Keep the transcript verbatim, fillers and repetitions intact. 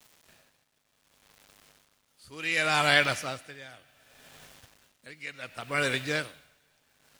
சூரியநாராயண சாஸ்திரியார் என்கின்ற தமிழறிஞர்